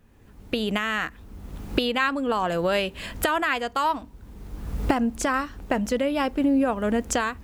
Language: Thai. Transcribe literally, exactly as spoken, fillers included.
ปีหน้าปีหน้ามึงรอเลยเว้ยเจ้านายจะต้องแปมจ๊ะแปมจะได้ย้ายไปนิวยอร์กแล้วนะจ๊ะ